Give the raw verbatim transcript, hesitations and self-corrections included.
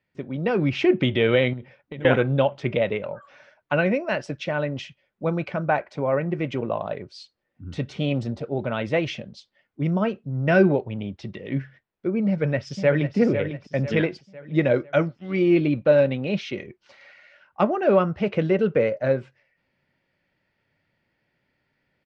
that we know we should be doing in yeah. order not to get ill. And I think that's a challenge when we come back to our individual lives, mm. to teams and to organizations. We might know what we need to do, but we never necessarily, never necessarily do it until it's, you know, a really burning issue. I want to unpick a little bit of